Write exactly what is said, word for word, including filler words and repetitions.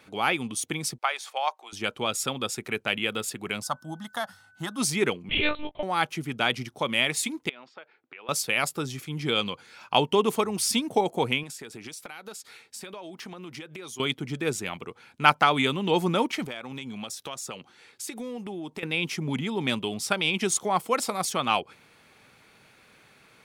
Paraguai, um dos principais focos de atuação da Secretaria da Segurança Pública, reduziram, mesmo com a atividade de comércio intensa pelas festas de fim de ano. Ao todo foram cinco ocorrências registradas, sendo a última no dia dezoito de dezembro. Natal e Ano Novo não tiveram nenhuma situação. Segundo o tenente Murilo Mendonça Mendes, com a Força Nacional